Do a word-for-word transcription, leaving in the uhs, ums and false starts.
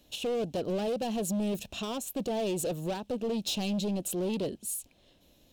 assured that Labor has moved past the days of rapidly changing its leaders.